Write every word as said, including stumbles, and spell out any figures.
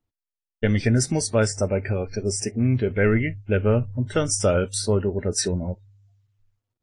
Der Mechanismus weist dabei Charakteristiken der Berry -, Lever - und Turnstile-Pseudorotation auf.